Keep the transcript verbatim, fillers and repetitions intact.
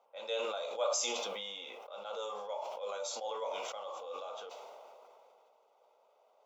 and then like what seems to be another rock or like a smaller rock in front of a larger.